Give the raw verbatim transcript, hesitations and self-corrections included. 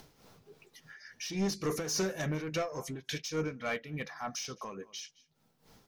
She is Professor Emerita of Literature and Writing at Hampshire College.